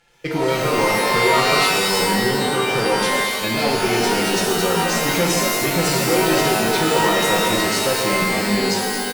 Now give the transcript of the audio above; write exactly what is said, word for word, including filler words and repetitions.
Take away the blood, pray on her soul, remove her courage, and that will be his wages for service. Because, because his wages didn't materialize like he's expecting in his